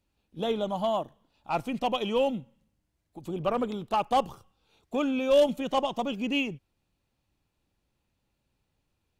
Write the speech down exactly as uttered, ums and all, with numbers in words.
ليل نهار. عارفين طبق اليوم في البرامج اللي بتاع الطبخ، كل يوم في طبق طبيخ جديد.